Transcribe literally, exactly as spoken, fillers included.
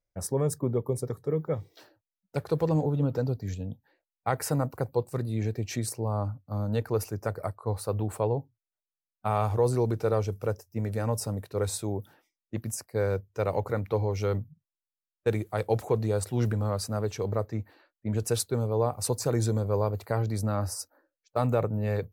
Na Slovensku do konca tohto roka? Tak to podľa mňa uvidíme tento týždeň. Ak sa napríklad potvrdí, že tie čísla neklesli tak, ako sa dúfalo a hrozilo by teda, že pred tými Vianocami, ktoré sú typické, teda okrem toho, že tedy aj obchody, aj služby majú asi najväčšie obraty, tým, že cestujeme veľa a socializujeme veľa, veď každý z nás štandardne